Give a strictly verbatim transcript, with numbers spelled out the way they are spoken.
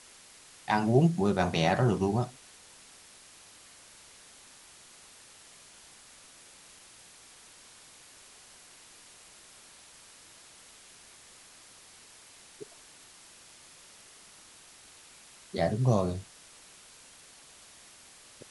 Ăn uống vui bạn bè đó được luôn á. Dạ đúng rồi.